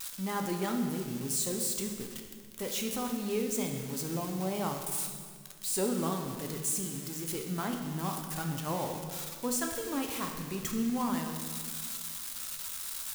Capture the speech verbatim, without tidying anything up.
Now the young lady was so stupid that she thought a year's end was a long way off, so long that it seemed as if it might not come at all, or something might happen between while.